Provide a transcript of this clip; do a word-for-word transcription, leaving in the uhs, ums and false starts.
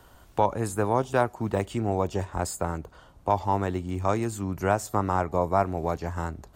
با ازدواج در کودکی مواجه هستند، با حاملگی‌های زودرس و مرگ‌آور مواجه‌اند.